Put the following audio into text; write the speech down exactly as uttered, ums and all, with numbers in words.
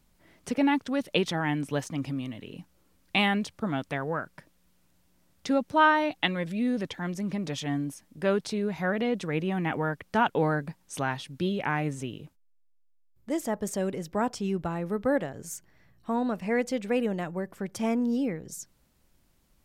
to connect with H R N's listening community and promote their work. To apply and review the terms and conditions, go to heritageradionetwork.org slash BIZ. This episode is brought to you by Roberta's, home of Heritage Radio Network for ten years.